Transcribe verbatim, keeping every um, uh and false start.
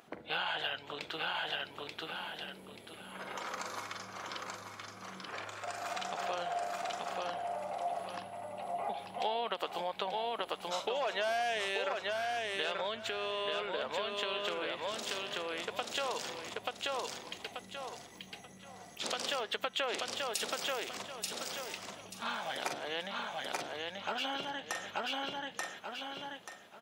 Ya, jalan buntu, ya, jalan buntu, ya, jalan buntu. Apa? Apa? Oh, oh dapat pemotong. Oh, dapat pemotong. Oh, anjir. Oh, anjir. Dia muncul, dia muncul, dia muncul, cuy. Dia muncul, cuy. Cepat, cuy. Cepat, cuy. Cepat, cuy. Cepat, cuy. Cepat, cuy. Cepat, cuy. Cepat, cuy. Cepat, cuy. Ah, banyak gaya nih. Ah, banyak gaya nih. Harus lari, lari. Harus lari, lari. Harus lari, lari.